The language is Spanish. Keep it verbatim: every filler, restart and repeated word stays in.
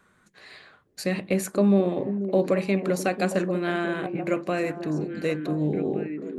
O sea, es como, o por ejemplo, sacas alguna ropa de tu, de tu